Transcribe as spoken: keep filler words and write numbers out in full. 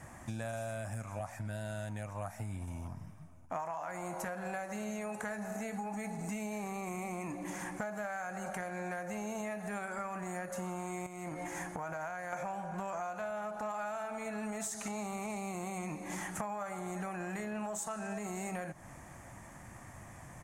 بسم الله الرحمن الرحيم أرأيت الذي يكذب بالدين فذلك الذي يدعو اليتيم ولا يحض على طعام المسكين فويل للمصلين